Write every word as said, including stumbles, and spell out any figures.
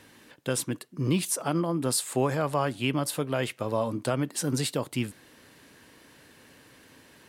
das mit nichts anderem, das vorher war, jemals vergleichbar war. Und damit ist an sich auch die